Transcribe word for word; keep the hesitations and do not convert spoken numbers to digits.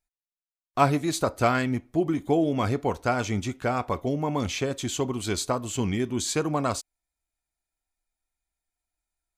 A revista Time publicou uma reportagem de capa com uma manchete sobre os Estados Unidos ser uma nação